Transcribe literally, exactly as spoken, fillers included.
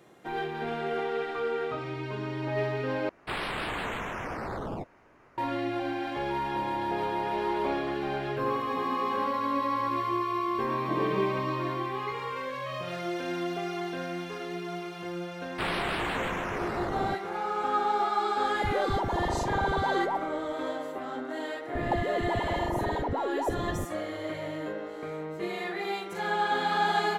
Fearing death